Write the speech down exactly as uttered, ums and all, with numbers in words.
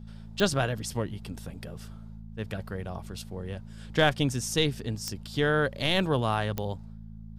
just about every sport you can think of. They've got great offers for you. DraftKings is safe and secure and reliable.